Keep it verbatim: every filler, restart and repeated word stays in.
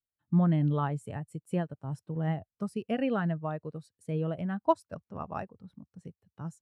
monenlaisia. Et sit sieltä taas tulee tosi erilainen vaikutus. Se ei ole enää kosteuttava vaikutus, mutta sitten taas